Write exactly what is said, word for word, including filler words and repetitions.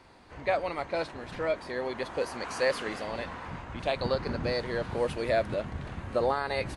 I've got one of my customers' trucks here. We just put some accessories on it. If you take a look in the bed here, of course, we have the, the Line X